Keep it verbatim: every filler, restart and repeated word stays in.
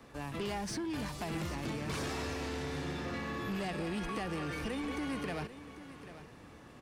La Azul y las Paritarias. La revista del Frente de Trabajo.